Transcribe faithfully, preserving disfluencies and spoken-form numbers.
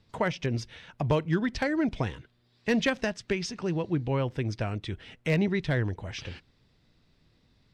questions about your retirement plan. And Jeff, that's basically what we boil things down to. Any retirement question.